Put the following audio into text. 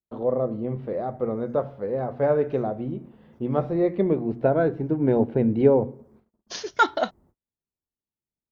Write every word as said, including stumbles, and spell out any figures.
gorra bien fea, pero neta fea, fea de que la vi y más allá de que me gustara, siento me ofendió.